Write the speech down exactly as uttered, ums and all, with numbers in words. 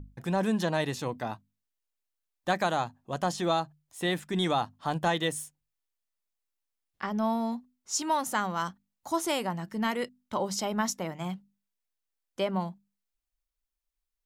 なくなるんじゃないでしょうか。だから私は制服には反対です。あの、シモンさんは個性がなくなるとおっしゃいましたよね。でも、